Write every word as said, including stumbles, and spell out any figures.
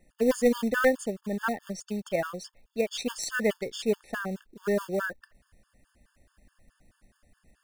It was an endurance of monotonous details, yet she asserted that she had found real work.